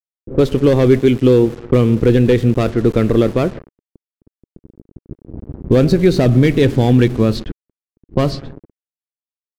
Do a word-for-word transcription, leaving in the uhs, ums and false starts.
First flow, how it will flow from presentation part to controller part. Once if you submit a form request, first